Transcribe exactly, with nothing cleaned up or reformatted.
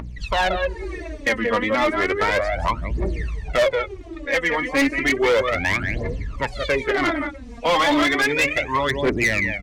Everybody knows we're the bad now. But everyone seems to be working now. That's the secret, isn't it? Alright, we're going to nick it right at the end.